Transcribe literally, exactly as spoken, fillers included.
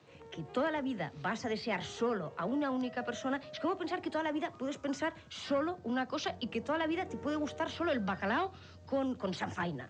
que toda la vida vas a desear solo a una única persona, es como pensar que toda la vida puedes pensar solo una cosa y que toda la vida te puede gustar solo el bacalao con, con sanfaina.